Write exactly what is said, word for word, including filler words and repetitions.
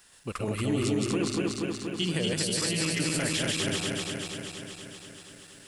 But when he was in prison, he had sixteen infections.